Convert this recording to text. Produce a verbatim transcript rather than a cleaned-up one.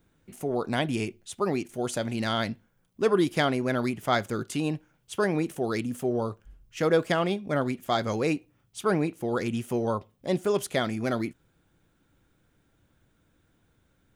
four ninety-eight, spring wheat four seventy-nine, Liberty County winter wheat five thirteen, spring wheat four eighty-four, Choteau County winter wheat five oh eight, spring wheat four eighty-four, and Phillips County winter wheat